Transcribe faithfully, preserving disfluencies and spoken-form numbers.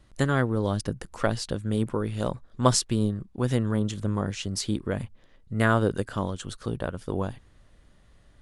Then I realized that the crest of Maybury Hill must be in, within range of the Martian's heat ray, now that the college was cleared out of the way.